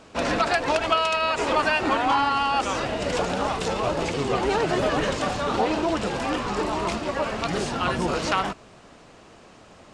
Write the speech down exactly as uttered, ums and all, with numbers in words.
すいません、通ります。すいません、通ります。あれです。